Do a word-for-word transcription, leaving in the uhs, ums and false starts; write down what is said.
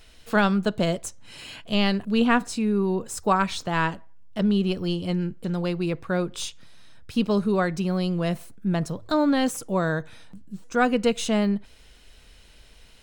from the pit. And we have to squash that immediately in, in the way we approach people who are dealing with mental illness or drug addiction.